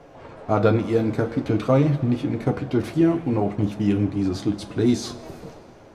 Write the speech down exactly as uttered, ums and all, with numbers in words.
Ah, dann eher in Kapitel drei, nicht in Kapitel vier und auch nicht während dieses Let's Plays.